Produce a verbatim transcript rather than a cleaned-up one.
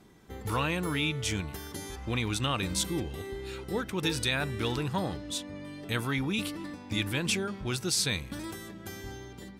Brian Reed Junior, when he was not in school, worked with his dad building homes. Every week, the adventure was the same.